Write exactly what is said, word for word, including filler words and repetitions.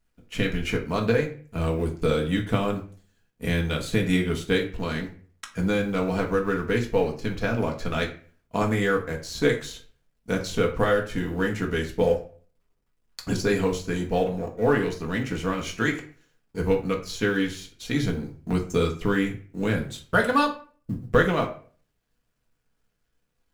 Championship Monday uh, with uh, UConn and uh, San Diego State playing. And then uh, we'll have Red Raider Baseball with Tim Tadlock tonight on the air at six. That's uh, prior to Ranger Baseball as they host the Baltimore Orioles. The Rangers are on a streak. They've opened up the series season with uh, three wins. Break them up. Break them up.